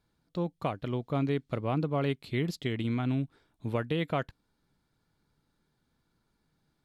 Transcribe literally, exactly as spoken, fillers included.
ਤੋਂ ਘੱਟ ਲੋਕਾਂ ਦੇ ਪ੍ਰਬੰਧ ਵਾਲੇ ਖੇਡ ਸਟੇਡੀਅਮਾਂ ਨੂੰ ਵੱਡੇ ਇਕੱਠ